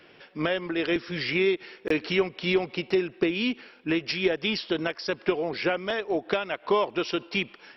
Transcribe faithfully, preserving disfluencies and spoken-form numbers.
Même les réfugiés qui ont, qui ont quitté le pays, les djihadistes n'accepteront jamais aucun accord de ce type.